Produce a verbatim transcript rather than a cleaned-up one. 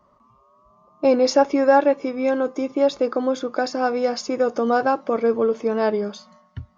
En esa ciudad recibió noticias de cómo su casa había sido tomada por revolucionarios.